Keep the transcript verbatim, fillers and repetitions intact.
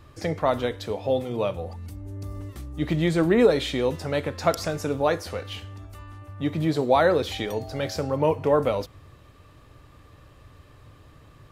existing project to a whole new level. You could use a relay shield to make a touch-sensitive light switch. You could use a wireless shield to make some remote doorbells.